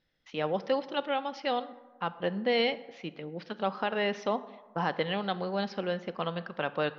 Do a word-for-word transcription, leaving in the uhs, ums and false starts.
Si a vos te gusta la programación, aprende, si te gusta trabajar de eso, vas a tener una muy buena solvencia económica para poder